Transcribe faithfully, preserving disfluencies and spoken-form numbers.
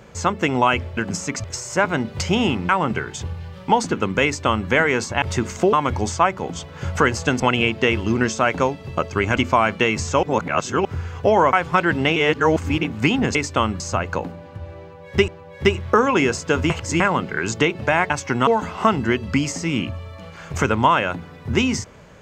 something like one hundred seventeen calendars, most of them based on various astronomical cycles. For instance, twenty-eight day lunar cycle, a three hundred fifty-five day solar cycle, or a five hundred eighty Venus based on cycle. The, the earliest of these calendars date back astronomically four hundred B C. For the Maya, these